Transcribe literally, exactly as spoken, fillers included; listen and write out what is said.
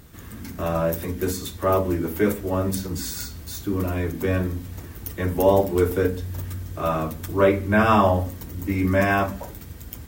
Uh, I think this is probably the fifth one since Stu and I have been involved with it. Uh, right now, the map